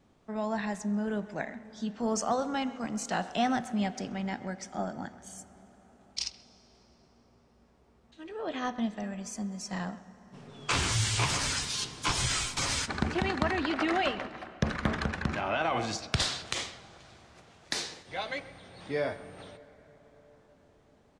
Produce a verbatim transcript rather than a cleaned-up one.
Corolla has Moto Blur. He pulls all of my important stuff and lets me update my networks all at once. I wonder what would happen if I were to send this out. Timmy, what are you doing? No, that I was just... Got me? Yeah.